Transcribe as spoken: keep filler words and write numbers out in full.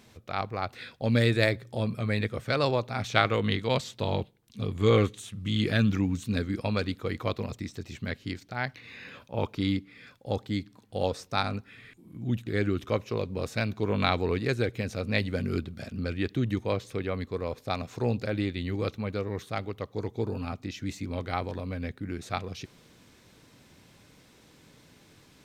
a táblát, amelynek, amelynek a felavatására még azt a Words B. Andrews nevű amerikai katonatisztet is meghívták, aki, aki aztán úgy került kapcsolatba a Szent Koronával, hogy ezerkilencszáznegyvenötben, mert ugye tudjuk azt, hogy amikor aztán a front eléri Nyugat-Magyarországot, akkor a koronát is viszi magával a menekülő szálasi.